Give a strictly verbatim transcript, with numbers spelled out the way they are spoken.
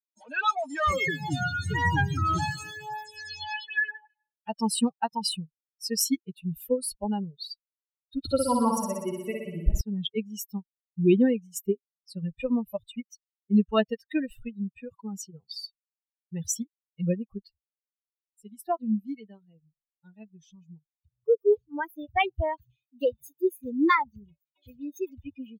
On est là, mon vieux! Attention, attention. Ceci est une fausse bande-annonce. Toute ressemblance avec des faits et des personnages existants ou ayant existé serait purement fortuite et ne pourrait être que le fruit d'une pure coïncidence. Merci et bonne écoute. C'est l'histoire d'une ville et d'un rêve, un rêve de changement. Coucou, moi c'est Piper. Gate City, c'est ma ville. Je vis ici depuis que j'ai